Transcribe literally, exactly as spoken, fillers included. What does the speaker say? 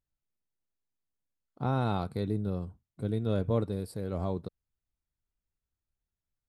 Ah, qué lindo, qué lindo deporte ese de los autos.